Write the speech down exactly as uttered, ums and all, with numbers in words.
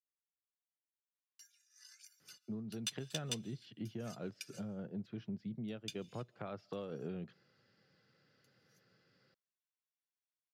Nun sind Christian und ich hier als äh, inzwischen siebenjährige Podcaster äh,